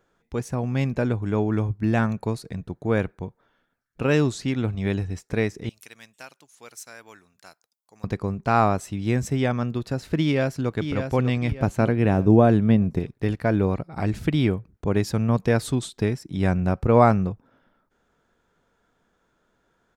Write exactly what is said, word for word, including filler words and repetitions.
pues aumenta los glóbulos blancos en tu cuerpo, reducir los niveles de estrés e incrementar tu fuerza de voluntad. Como te contaba, si bien se llaman duchas frías, lo que proponen es pasar gradualmente del calor al frío. Por eso no te asustes y anda probando.